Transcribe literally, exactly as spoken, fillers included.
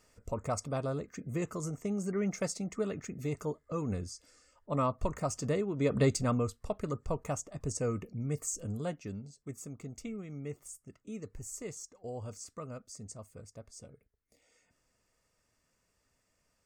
a podcast about electric vehicles and things that are interesting to electric vehicle owners. On our podcast today, we'll be updating our most popular podcast episode, Myths and Legends, with some continuing myths that either persist or have sprung up since our first episode.